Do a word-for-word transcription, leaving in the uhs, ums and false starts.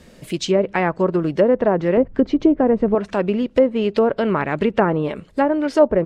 beneficiari ai acordului de retragere, cât și cei care se vor stabili pe viitor în Marea Britanie. La rândul său,